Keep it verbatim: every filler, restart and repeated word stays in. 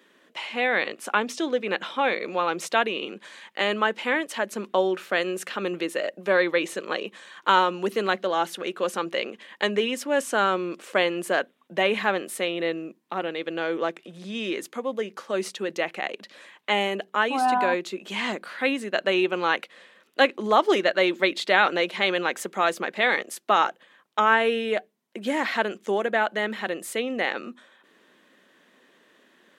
parents, I'm still living at home while I'm studying, and my parents had some old friends come and visit very recently, um, within like the last week or something. And these were some friends that they haven't seen in, I don't even know, like years, probably close to a decade. And I used wow. to go to, yeah, crazy that they even like, like lovely that they reached out and they came and like surprised my parents. But I, yeah, hadn't thought about them, hadn't seen them.